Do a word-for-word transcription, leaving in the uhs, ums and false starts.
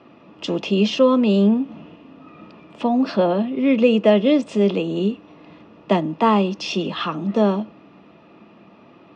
主题说明：风和日丽的日子里，等待启航的